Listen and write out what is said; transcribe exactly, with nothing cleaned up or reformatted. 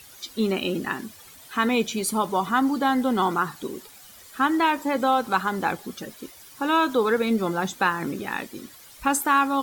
اینه عیناً. همه چیزها با هم بودند و نامحدود. هم در تعداد و هم در کوچکی. حالا دوباره به این جملهش برمیگردیم. پس در واقع